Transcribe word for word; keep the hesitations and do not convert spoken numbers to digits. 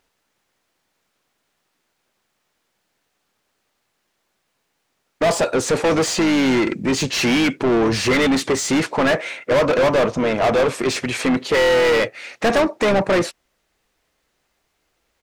Nossa, você falou desse, desse tipo, gênero específico, né? Eu adoro, eu adoro também. Adoro esse tipo de filme que é. Tem até um tema pra isso.